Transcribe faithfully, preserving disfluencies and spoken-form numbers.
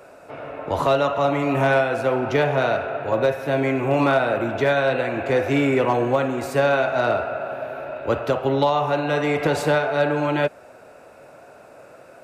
وخلق منها زوجها وبث منهما رجالا كثيرا ونساء واتقوا الله الذي تساءلون